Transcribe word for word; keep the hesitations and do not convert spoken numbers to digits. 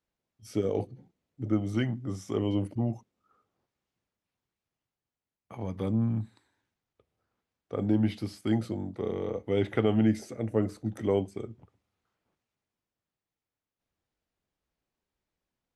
Ist ja auch mit dem Singen, das ist einfach so 'n Fluch. Aber dann dann nehme ich das Dings und, äh weil ich kann dann wenigstens anfangs gut gelaunt sein.